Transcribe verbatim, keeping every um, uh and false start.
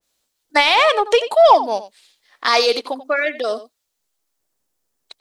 Né? Não tem como. Aí ele concordou.